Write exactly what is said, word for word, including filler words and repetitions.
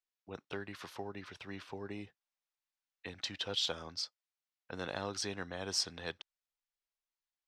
went thirty for forty for three forty and two touchdowns. And then Alexander Mattison had